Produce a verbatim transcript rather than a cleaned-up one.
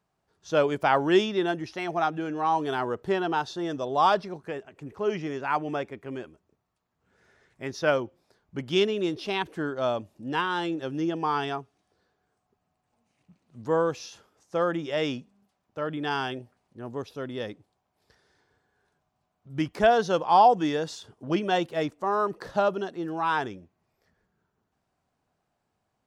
So if I read and understand what I'm doing wrong and I repent of my sin, the logical co- conclusion is I will make a commitment. And so beginning in chapter uh, nine of Nehemiah, verse thirty-eight, thirty-nine, you know, verse thirty-eight. Because of all this, we make a firm covenant in writing.